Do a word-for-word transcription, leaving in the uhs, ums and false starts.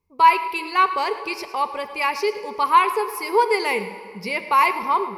bike किनला पर किछु अप्रत्याशित उपहार सब सेहो देलनि जे पाबि हम